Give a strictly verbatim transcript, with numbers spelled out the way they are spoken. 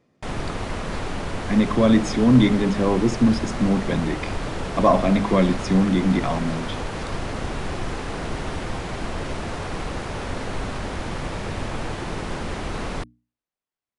Eine Koalition gegen den Terrorismus ist notwendig, aber auch eine Koalition gegen die Armut.